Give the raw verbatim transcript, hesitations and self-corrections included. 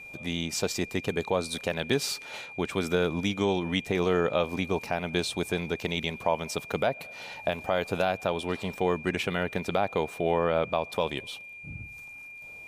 the Société Québécoise du Cannabis, which was the legal retailer of legal cannabis within the Canadian province of Quebec. And prior to that, I was working for British American Tobacco for uh, about twelve years.